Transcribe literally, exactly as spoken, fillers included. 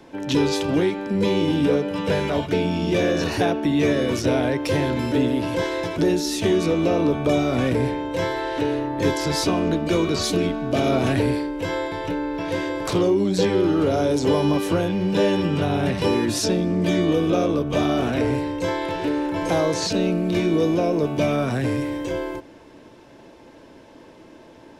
Just wake me up and I'll be as happy as I can be. This here's a lullaby, it's a song to go to sleep by. Close your eyes while my friend and I here sing you a lullaby. I'll sing you a lullaby.